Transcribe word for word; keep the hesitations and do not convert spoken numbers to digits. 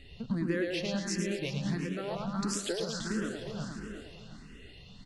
Their chance meeting had not disturbed him.